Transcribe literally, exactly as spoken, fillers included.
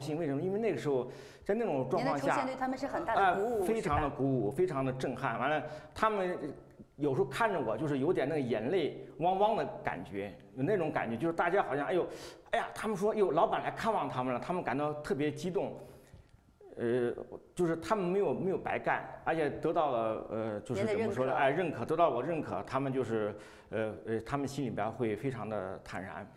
为什么？因为那个时候在那种状况下，您的出现对他们是很大的鼓舞，呃、非常的鼓舞，非常的震撼。完了，他们有时候看着我，就是有点那个眼泪汪汪的感觉，有那种感觉，就是大家好像哎呦，哎呀，他们说，哎呦，老板来看望他们了，他们感到特别激动。呃，就是他们没有没有白干，而且得到了呃，就是怎么说呢？哎，认可，得到我认可，他们就是呃呃，他们心里边会非常的坦然。